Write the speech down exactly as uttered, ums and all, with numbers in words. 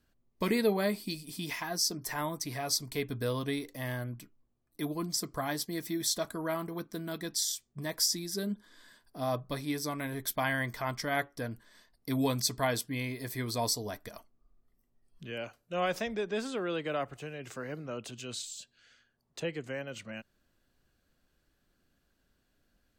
But either way, he, he has some talent, he has some capability, and it wouldn't surprise me if he stuck around with the Nuggets next season. Uh, but he is on an expiring contract, and it wouldn't surprise me if he was also let go. Yeah. No, I think that this is a really good opportunity for him, though, to just take advantage, man.